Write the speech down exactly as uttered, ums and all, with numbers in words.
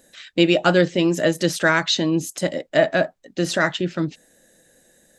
maybe other things as distractions to uh, uh, distract you from